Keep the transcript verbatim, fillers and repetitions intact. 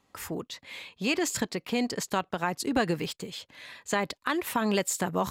Food. Jedes dritte Kind ist dort bereits übergewichtig. Seit Anfang letzter Woche